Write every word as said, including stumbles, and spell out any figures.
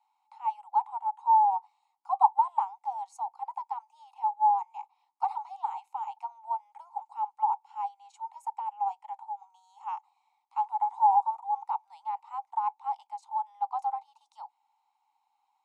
ไทยหรือว่าททท.เขาบอกว่าหลังเกิดโศกนาฏกรรมที่อิตาลีเนี่ยก็ทำให้หลายฝ่ายกังวลเรื่องของความปลอดภัยในช่วงเทศกาลลอยกระทงนี้ค่ะทางททท.เขาร่วมกับหน่วยงานภาครัฐภาคเอกชนแล้วก็เจ้าหน้าที่ที่เกี่ยว